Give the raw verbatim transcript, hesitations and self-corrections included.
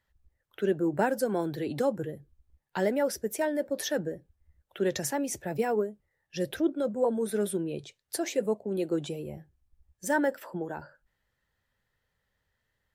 który był bardzo mądry i dobry, ale miał specjalne potrzeby, które czasami sprawiały, że trudno było mu zrozumieć, co się wokół niego dzieje. Zamek w chmurach.